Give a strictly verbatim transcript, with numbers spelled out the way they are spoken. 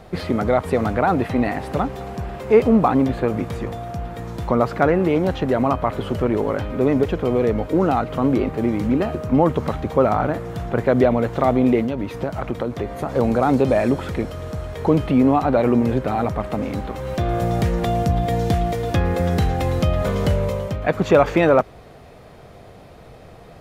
grazie a una grande finestra e un bagno di servizio. Con la scala in legno accediamo alla parte superiore, dove invece troveremo un altro ambiente vivibile molto particolare, perché abbiamo le travi in legno viste a tutta altezza e un grande Velux che continua a dare luminosità all'appartamento. Eccoci alla fine della